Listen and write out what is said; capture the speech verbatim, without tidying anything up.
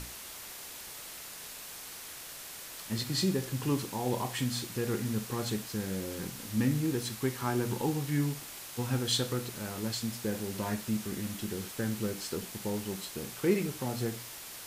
As you can see, that concludes all the options that are in the project uh, menu. That's a quick high-level overview. We'll have a separate uh, lesson that will dive deeper into those templates, those proposals, the creating a project.